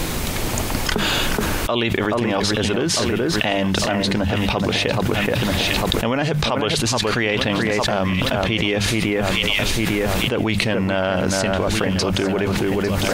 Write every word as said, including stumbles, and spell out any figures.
I'll leave everything I'll leave else everything as, it is, as it is, and I'm just going to hit publish here. Publish here. And when I hit publish, this is creating um, a P D F, P D F, P D F that we can uh, send to our friends or do whatever, do whatever.